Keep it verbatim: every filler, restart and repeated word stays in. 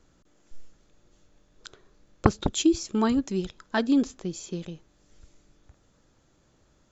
постучись в мою дверь одиннадцатая серия